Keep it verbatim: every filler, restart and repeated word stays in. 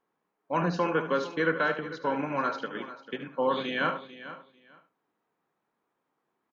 On his own request, he retired to his former monastery in or near